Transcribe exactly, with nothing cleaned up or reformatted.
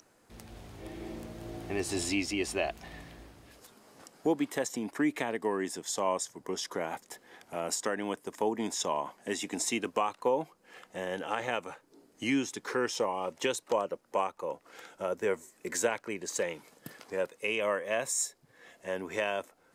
And it's as easy as that. We'll be testing three categories of saws for bushcraft, uh, starting with the folding saw. As you can see, the Bahco, and I have used the Kershaw. I've just bought a Bahco. Uh, they're exactly the same. We have A R S and we have